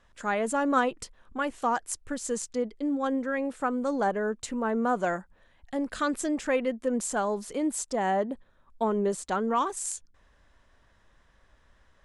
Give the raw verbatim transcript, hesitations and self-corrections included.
Try as I might, my thoughts persisted in wandering from the letter to my mother, and concentrated themselves instead on Miss Dunross.